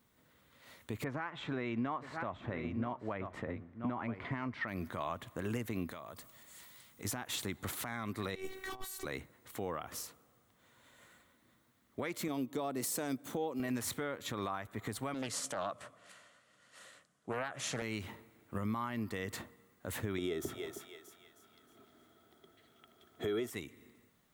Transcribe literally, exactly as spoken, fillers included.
Because actually not stopping, not waiting, not encountering God, the living God, is actually profoundly costly for us. Waiting on God is so important in the spiritual life because when we stop, we're actually reminded of who he is. Who is he?